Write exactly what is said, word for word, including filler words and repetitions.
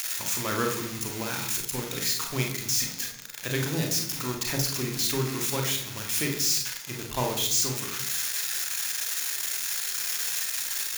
From my reverie with a laugh at Thorndyke's quaint conceit, and a glance at the grotesquely distorted reflection of my face in the polished silver.